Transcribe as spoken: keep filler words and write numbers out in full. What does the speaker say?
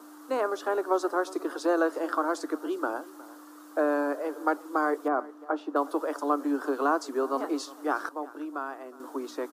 Nee, en waarschijnlijk was het hartstikke gezellig en gewoon hartstikke prima. Uh, en, maar, maar ja, als je dan toch echt een langdurige relatie wil, dan ja. is ja, gewoon prima en goede seks.